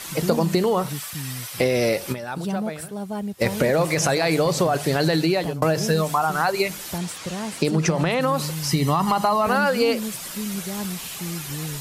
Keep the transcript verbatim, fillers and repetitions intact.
esto continúa. Eh, me da mucha pena. Espero que salga airoso al final del día. Yo no le deseo mal a nadie. Y mucho menos si no has matado a nadie.